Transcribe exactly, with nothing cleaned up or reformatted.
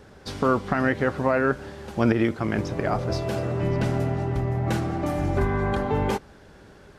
For primary care provider when they do come into the office visit.